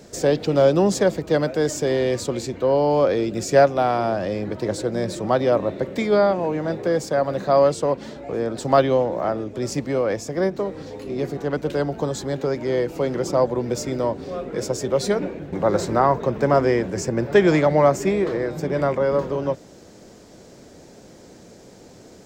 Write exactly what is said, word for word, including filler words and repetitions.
Se ha hecho una denuncia, efectivamente se solicitó eh, iniciar las eh, investigaciones sumarias respectivas, obviamente se ha manejado eso, el sumario al principio es secreto y efectivamente tenemos conocimiento de que fue ingresado por un vecino esa situación. Relacionados con temas de, de cementerio, digámoslo así, eh, serían alrededor de unos